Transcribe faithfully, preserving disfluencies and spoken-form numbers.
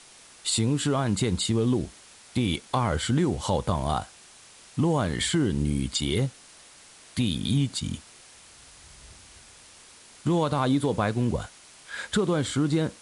刑事案件奇闻录第二十六号档案，乱世女劫第一集。偌大一座白公馆，这段时间